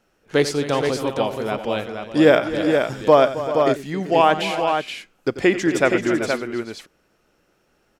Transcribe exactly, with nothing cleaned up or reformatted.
Basically, don't play football for that play. Yeah, yeah. yeah. But, but if you watch, if you watch the Patriots, the Patriots have been doing this.